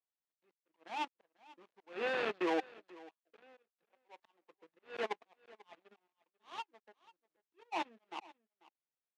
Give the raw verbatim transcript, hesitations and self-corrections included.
segurança, né? Colocar no cotovelo, para o marido, ah, você não, ainda não.